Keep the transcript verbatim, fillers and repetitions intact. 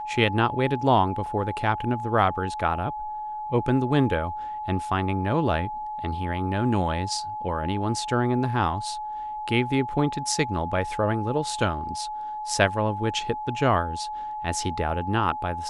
She had not waited long before the captain of the robbers got up, opened the window, and finding no light, and hearing no noise, or anyone stirring in the house, gave the appointed signal by throwing little stones, several of which hit the jars, as he doubted not by the